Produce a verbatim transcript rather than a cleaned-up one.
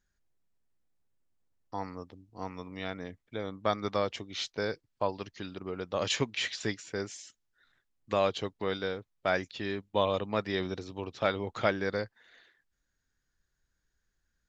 Anladım, anladım. Yani bilemedim. Ben de daha çok işte paldır küldür böyle daha çok yüksek ses, daha çok böyle belki bağırma diyebiliriz brutal vokallere.